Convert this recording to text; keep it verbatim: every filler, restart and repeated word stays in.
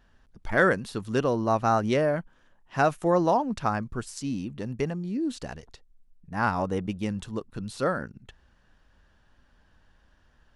The parents of little La Valliere have for a long time perceived and been amused at it. Now they begin to look concerned.